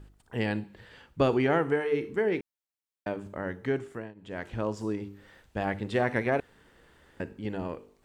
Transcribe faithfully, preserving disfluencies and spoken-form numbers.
And but we are very, very excited to have our good friend Jack Helsley back. And Jack, I got to, you know,